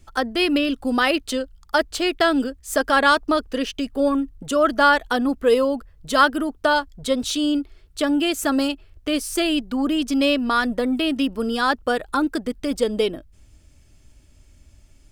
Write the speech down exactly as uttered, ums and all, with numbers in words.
अद्धे मेल कुमाइट च अच्छे ढंग, सकारात्मक द्रिश्टीकोण, जोरदार अनुप्रयोग, जागरूकता, जंशीन, चंगे समें ते स्हेई दूरी जनेह् मानदंडें दी बुनियाद पर अंक दित्ते जंदे न।